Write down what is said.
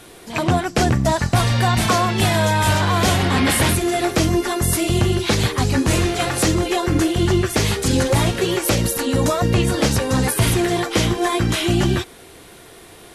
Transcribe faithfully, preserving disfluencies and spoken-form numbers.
I'm gonna put that fuck up on ya. I'm a sexy little thing, come see. I can bring you to your knees. Do you like these hips? Do you want these lips? You want a sexy little thing like me?